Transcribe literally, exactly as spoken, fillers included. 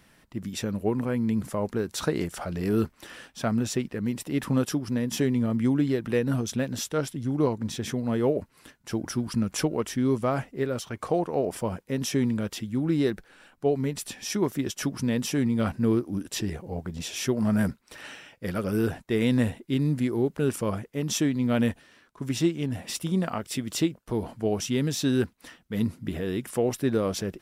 Det viser en rundringning, fagbladet tre F har lavet. Samlet set er mindst hundrede tusind ansøgninger om julehjælp landet hos landets største juleorganisationer i år. to tusind og toogtyve var ellers rekordår for ansøgninger til julehjælp, hvor mindst syvogfirs tusind ansøgninger nåede ud til organisationerne. Allerede dagene inden vi åbnede for ansøgningerne, kunne vi se en stigende aktivitet på vores hjemmeside, men vi havde ikke forestillet os, at